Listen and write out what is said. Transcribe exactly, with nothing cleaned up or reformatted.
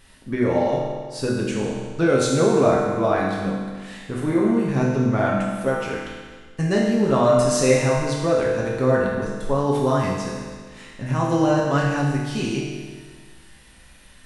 "Be all," said the Troll. "There is no lack of lion's milk, if we only had the man to fetch it." And then he went on to say how his brother had a garden with twelve lions in it, and how the lad might have the key